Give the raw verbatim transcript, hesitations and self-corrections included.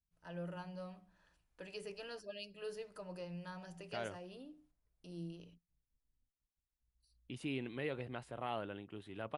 a lo random. Porque sé que en los All Inclusive como que nada más te quedas Claro. ahí y... Y sí, medio que es más cerrado el All Inclusive. La